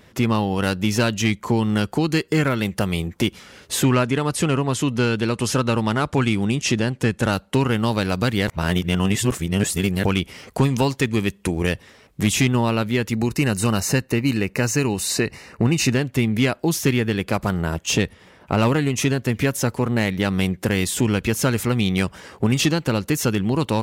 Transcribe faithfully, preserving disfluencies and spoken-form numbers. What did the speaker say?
Ultima ora, disagi con code e rallentamenti. Sulla diramazione Roma Sud dell'autostrada Roma-Napoli, un incidente tra Torre Nova e la Barriera Mani non isurfine stili Napoli, coinvolte due vetture. Vicino alla via Tiburtina, zona Sette Ville Caserosse, un incidente in via Osteria delle Capannacce. All'Aurelio incidente in piazza Cornelia, mentre sul piazzale Flaminio un incidente all'altezza del muro Toro